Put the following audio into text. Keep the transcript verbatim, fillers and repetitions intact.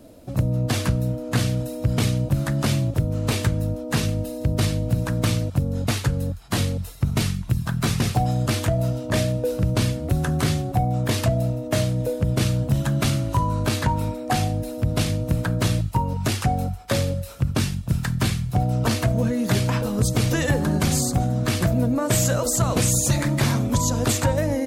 So sick, I wish I'd stay.